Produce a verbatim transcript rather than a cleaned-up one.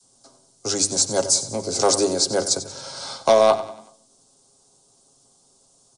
жизни, смерти, ну, то есть рождения, смерти.